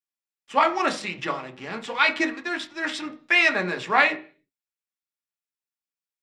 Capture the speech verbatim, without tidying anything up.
So I want to see John again. So I can, there's there's some fan in this, right?